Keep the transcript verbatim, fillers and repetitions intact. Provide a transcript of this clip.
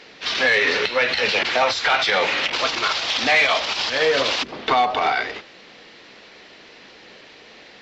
There he is, right there. El Scotcho. What now? Nail. Nail. Popeye.